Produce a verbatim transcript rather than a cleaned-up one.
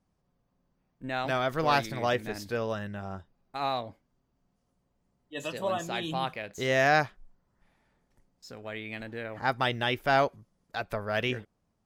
No. No, Everlasting Life is still in. Uh... Oh. Yeah, that's still what inside I mean. Pockets. Yeah. So what are you gonna do? Have my knife out at the ready. You're